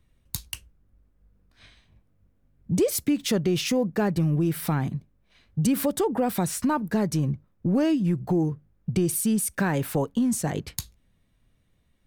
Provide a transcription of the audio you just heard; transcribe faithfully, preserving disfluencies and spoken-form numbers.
Dis picture dey show garden wey fine. The photographer snap garden wey you go dey see sky for inside.